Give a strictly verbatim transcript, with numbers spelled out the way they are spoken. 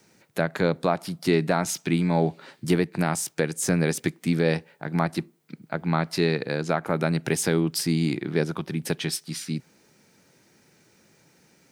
tak platíte daň z príjmov devätnásť percent, respektíve ak máte, ak máte základ dane presahujúci viac ako tridsaťšesť tisíc